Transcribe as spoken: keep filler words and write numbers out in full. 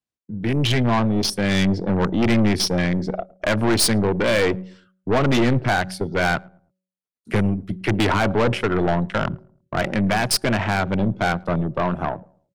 binging on these things and we're eating these things every single day, one of the impacts of that can could be high blood sugar long term, right? And that's going to have an impact on your bone health.